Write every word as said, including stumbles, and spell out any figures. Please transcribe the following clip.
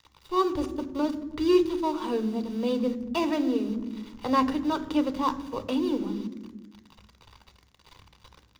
Swamp is the most beautiful home that a maiden ever knew, and I could not give it up for anyone.